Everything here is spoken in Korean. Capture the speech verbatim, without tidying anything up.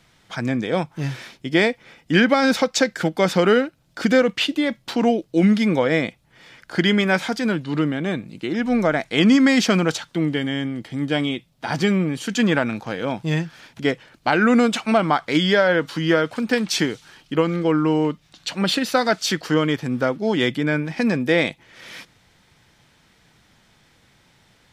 봤는데요. 예. 이게 일반 서책 교과서를 그대로 피디에프로 옮긴 거에 그림이나 사진을 누르면은 이게 일 분가량 애니메이션으로 작동되는 굉장히 낮은 수준이라는 거예요. 예. 이게 말로는 정말 막 에이알, 브이알 콘텐츠 이런 걸로 정말 실사같이 구현이 된다고 얘기는 했는데